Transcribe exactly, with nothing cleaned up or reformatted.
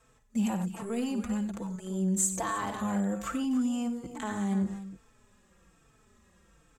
They have great brandable names that are premium and